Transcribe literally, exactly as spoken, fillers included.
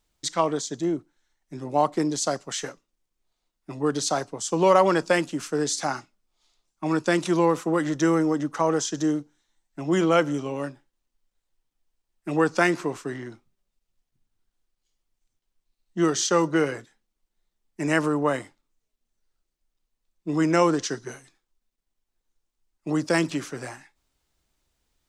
He's called us to do and to walk in discipleship. And we're disciples. So, Lord, I want to thank you for this time. I want to thank you, Lord, for what you're doing, what you called us to do. And we love you, Lord. And we're thankful for you. You are so good in every way. And we know that you're good. And we thank you for that.